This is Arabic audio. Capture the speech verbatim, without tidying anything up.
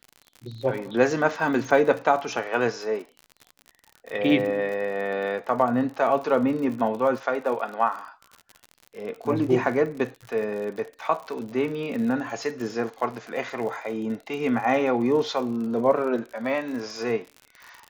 طيب بالظبط. لازم افهم الفايدة بتاعته شغالة ازاي. اكيد. آه، طبعا انت ادرى مني بموضوع الفايدة وانواعها. آه، كل دي مظبوط. حاجات بت بتحط قدامي ان انا هسد ازاي القرض في الاخر وهينتهي معايا ويوصل لبر الامان ازاي.